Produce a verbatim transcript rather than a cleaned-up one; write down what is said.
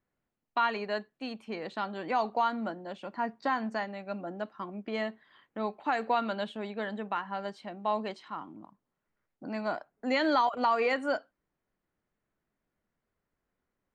巴黎的地铁上，就要关门的时候，他站在那个门的旁边，然后快关门的时候，一个人就把他的钱包给抢了。那个连老老爷子